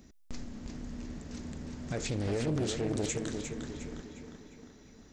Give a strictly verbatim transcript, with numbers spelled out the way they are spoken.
афина я люблю своих дочек